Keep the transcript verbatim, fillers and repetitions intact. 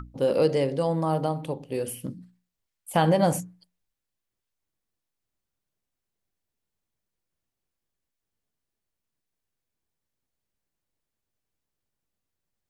ödevde onlardan topluyorsun. Sende nasıl?